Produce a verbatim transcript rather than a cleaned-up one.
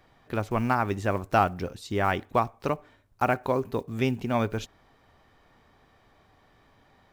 che la sua nave di salvataggio C I quattro ha raccolto ventinove persone.